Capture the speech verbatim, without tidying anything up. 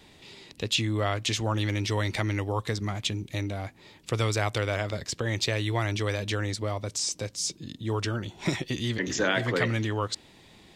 that you uh, just weren't even enjoying coming to work as much. And, and uh, for those out there that have that experience, yeah, you want to enjoy that journey as well. That's that's your journey, even, exactly. even coming into your work.